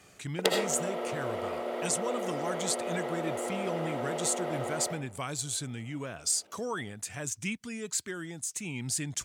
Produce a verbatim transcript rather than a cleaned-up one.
communities they care about. As one of the largest integrated fee-only registered investment advisors in the U S, Corient has deeply experienced teams in